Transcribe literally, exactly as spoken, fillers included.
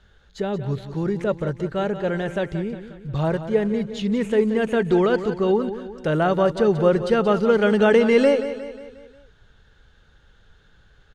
च्या घुसखोरीचा प्रतिकार करण्यासाठी भारतीयांनी चिनी सैन्याचा डोळा चुकवून तलावाच्या वरच्या बाजूला रणगाडे नेले.